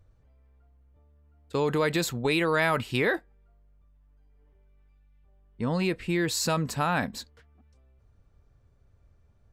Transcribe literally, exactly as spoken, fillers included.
So do I just wait around here? He only appears sometimes.